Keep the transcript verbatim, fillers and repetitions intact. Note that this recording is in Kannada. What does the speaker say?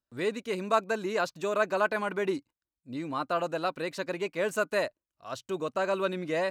ವೇದಿಕೆ ಹಿಂಭಾಗ್ದಲ್ಲಿ ಅಷ್ಟ್ ಜೋರಾಗ್ ಗಲಾಟೆ ಮಾಡ್ಬೇಡಿ. ನೀವ್ ಮಾತಾಡೋದೆಲ್ಲ ಪ್ರೇಕ್ಷಕರಿಗೆ ಕೇಳ್ಸತ್ತೆ, ಅಷ್ಟೂ ಗೊತ್ತಾಗಲ್ವಾ ನಿಮ್ಗೆ?